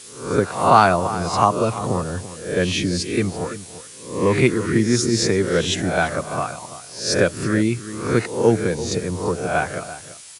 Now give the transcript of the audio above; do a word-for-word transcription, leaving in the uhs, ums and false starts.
Click File in the top left corner, then choose Import. Locate your previously saved registry backup file. Step three, click Open to import the backup.